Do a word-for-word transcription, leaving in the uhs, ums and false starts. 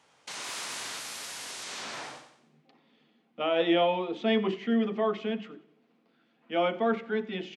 Uh, you know, the same was true in the first century. You know, in First Corinthians